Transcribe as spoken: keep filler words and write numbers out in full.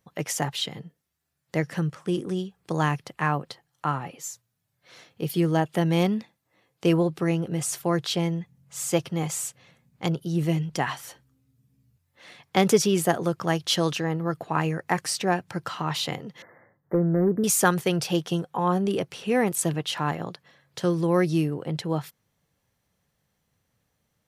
exception. They're completely blacked out eyes. If you let them in, they will bring misfortune, sickness, and even death. Entities that look like children require extra precaution. There may be something taking on the appearance of a child to lure you into a